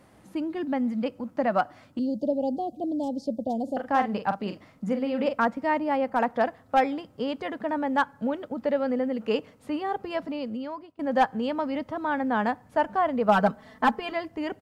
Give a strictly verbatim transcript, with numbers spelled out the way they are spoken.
Single ബെഞ്ചിന്റെ ഉത്തരവ്. ഈ ഉത്തരവ് റദ്ദാക്കണമെന്നാവശ്യപ്പെട്ടാണ് സർക്കാരിന്റെ അപ്പീൽ. ജില്ലയുടെ അധികാരിയായ കളക്ടർ പള്ളി ഏറ്റെടുക്കണമെന്ന മുൻ ഉത്തരവ് നിലനിൽക്കെ സി ആർ പി എഫിനെ നിയോഗിക്കുന്നത് നിയമവിരുദ്ധമാണെന്നാണ് സർക്കാരിന്റെ വാദം. അപ്പീലിൽ തീർപ്പ്